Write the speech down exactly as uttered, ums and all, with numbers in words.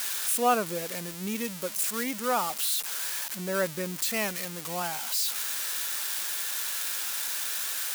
flood of it, and it needed but three drops, and there had been ten in the glass.